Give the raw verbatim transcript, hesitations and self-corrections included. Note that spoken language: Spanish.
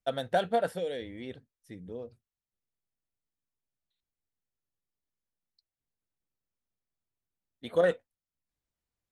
Fundamental para sobrevivir, sin duda. ¿Y cuál,